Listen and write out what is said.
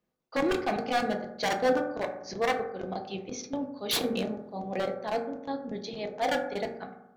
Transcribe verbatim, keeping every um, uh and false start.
ކޮންމެ ކަމަކާއި ޖަގަލުކޮށް ޒުވާބު ކުރުމަކީ ވިސްނުން ކޮށި މީހުން ކޮން އުޅޭ ތާގުން ތާގު ނުޖެހޭ ވަރަށް ދެރަ ކަމެއް